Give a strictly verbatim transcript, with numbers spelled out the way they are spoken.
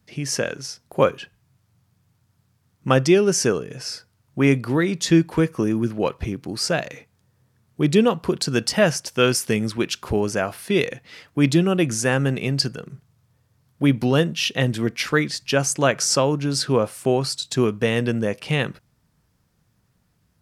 he says, quote, "My dear Lucilius, we agree too quickly with what people say. We do not put to the test those things which cause our fear. We do not examine into them. We blench and retreat just like soldiers who are forced to abandon their camp.